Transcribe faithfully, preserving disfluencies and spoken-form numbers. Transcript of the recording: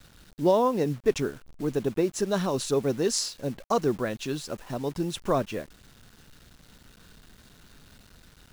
Long and bitter were the debates in the House over this and other branches of Hamilton's project.